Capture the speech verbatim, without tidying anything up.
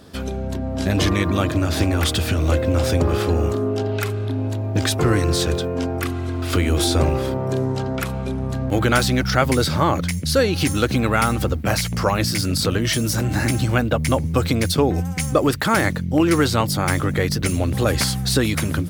Engineered like nothing else to feel like nothing before. Experience it for yourself. Organizing your travel is hard, so you keep looking around for the best prices and solutions, and then you end up not booking at all. But with Kayak, all your results are aggregated in one place, so you can compare